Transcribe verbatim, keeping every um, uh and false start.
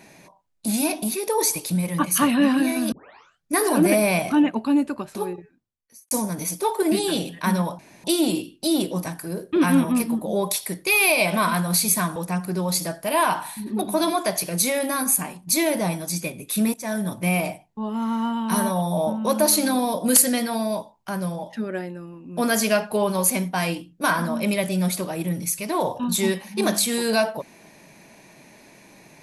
家、家同士で決めるんあ、ですよ。はいはいはいはい。何々。なの金、お金、で、お金とかそういと、うそうなんです。特に、データですね。うん。あの、いい、いいオタク、うんうんあの、結構こううん大きくて、まあ、あの、資産オタク同士だったら、うんうんうんもう子供たちが十何歳、じゅう代の時点で決めちゃうので、うん。あわの、私あ、の娘の、あの、将来の同じ学校の先輩、まあ、あの、エミ息子。ラティの人がいるんですけど、あ、じゅう、今は中学校